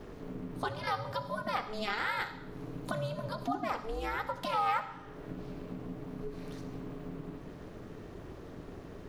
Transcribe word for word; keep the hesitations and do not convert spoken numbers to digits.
คนที่แล้วมึงก็พูดแบบเนี้ยคนนี้มึงก็พูดแบบเนี้ยก็แก๊ป